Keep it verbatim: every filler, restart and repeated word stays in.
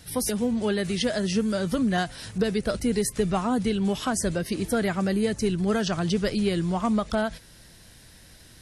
أنفسهم والذي جاء ضمن باب تأطير استبعاد المحاسبة في إطار عمليات المراجعة الجبائية المعمقة.